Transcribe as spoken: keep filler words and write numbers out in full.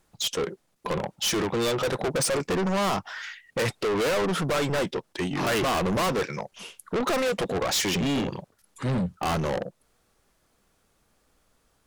ちょっと、この収録の段階で公開されているのは、えっと、ウェアウルフ・バイ・ナイトっていう、はい、まあ、あの、マーベルの、狼男が主人公の、うん、あの、